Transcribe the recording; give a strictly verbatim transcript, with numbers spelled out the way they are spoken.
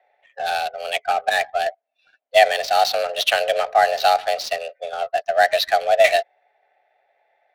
uh, the one that called back. But yeah, man, it's awesome. I'm just trying to do my part in this offense, and you know, let the records come with it.